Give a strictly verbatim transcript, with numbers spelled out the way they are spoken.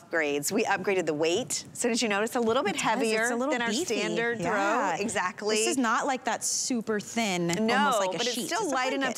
upgrades. We upgraded the weight. So did you notice a little bit heavier than our beefy. standard yeah. throw? Exactly. This is not like that super thin, no, almost like a but sheet. It's still it's light enough